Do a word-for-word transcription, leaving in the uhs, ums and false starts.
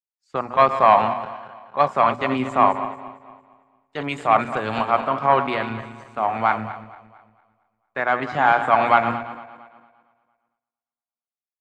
ส่วนกสองกสองจะมีสอบจะมีสอนเสริมครับต้องเข้าเรียนสองวันแต่ละวิชาสองวัน